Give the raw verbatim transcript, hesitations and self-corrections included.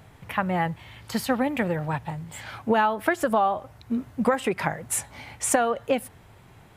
come in to surrender their weapons? Well, first of all, grocery cards. So if